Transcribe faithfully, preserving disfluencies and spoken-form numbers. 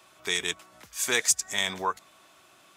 updated, fixed, and worked